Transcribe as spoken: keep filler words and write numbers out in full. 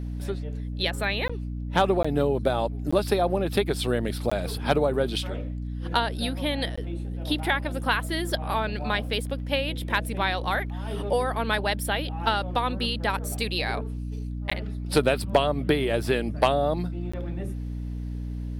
So, yes, I am. How do I know about, let's say I want to take a ceramics class. How do I register? Uh, you can keep track of the classes on my Facebook page, Patsy Weil Art, or on my website, uh, bomb b dot studio. And so that's Bomb B, as in bomb?